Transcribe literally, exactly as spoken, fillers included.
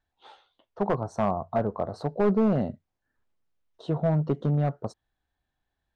とかがさ、あるから、そこで、基本的にやっぱ、